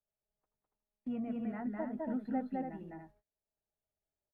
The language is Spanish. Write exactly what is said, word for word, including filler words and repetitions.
Tiene planta de cruz latina.